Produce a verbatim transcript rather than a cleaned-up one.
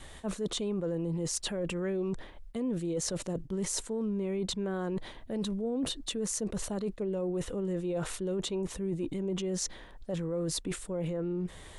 of the chamberlain in his turret room, envious of that blissful married man, and warmed to a sympathetic glow with Olivia floating through the images that rose before him.